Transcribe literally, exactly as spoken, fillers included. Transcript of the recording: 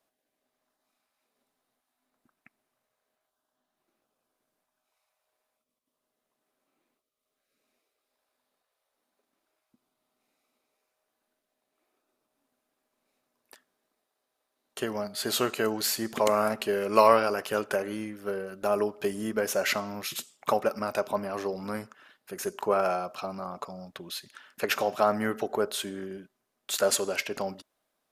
Ok, ouais. C'est sûr que aussi, probablement que l'heure à laquelle tu arrives dans l'autre pays, ben ça change complètement ta première journée. Fait que c'est de quoi à prendre en compte aussi. Fait que je comprends mieux pourquoi tu tu t'assures d'acheter ton billet.